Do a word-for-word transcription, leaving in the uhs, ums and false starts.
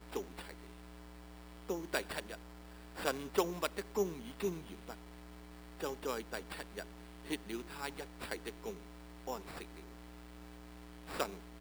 做齊了。到第七日，神造物的工已經完畢，就在第七日歇了他一切的工，安息了。神